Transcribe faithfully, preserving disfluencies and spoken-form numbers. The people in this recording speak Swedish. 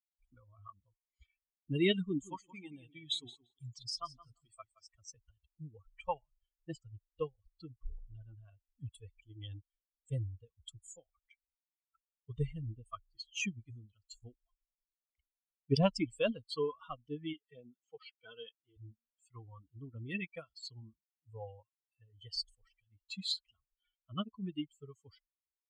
jag har hand om. När det gäller hundforskningen är det ju så intressant att vi faktiskt kan sätta ett årtal, nästan ett datum på när den här utvecklingen vände och tog fart. Och det hände faktiskt tjugohundratvå. Vid det här tillfället så hade vi en forskare in från Nordamerika som var gästforskare i Tyskland. Han hade kommit dit för att forska